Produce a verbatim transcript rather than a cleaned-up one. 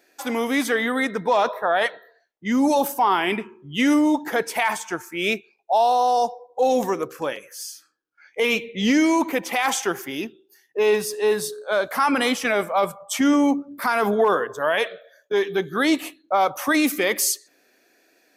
the movies or you read the book, all right, you will find eucatastrophe all over the place. A eucatastrophe is, is a combination of, of two kind of words, all right? The, the Greek uh, prefix